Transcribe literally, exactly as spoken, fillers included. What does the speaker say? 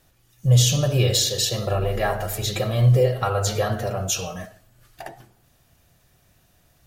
Nessuna di esse sembra legata fisicamente alla Gigante Arancione.